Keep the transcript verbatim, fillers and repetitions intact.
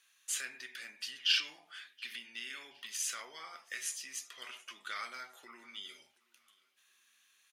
Sendependiĝo Gvineo Bisaŭa estis portugala kolonio.